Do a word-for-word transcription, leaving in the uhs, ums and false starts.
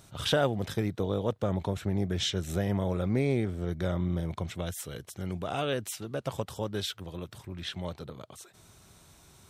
עכשיו הוא מתחיל להתעורר עוד פעם, מקום שמיני בשזם העולמי, וגם מקום שבע עשרה אצלנו בארץ, ובטח עוד חודש כבר לא תוכלו לשמוע את הדבר הזה.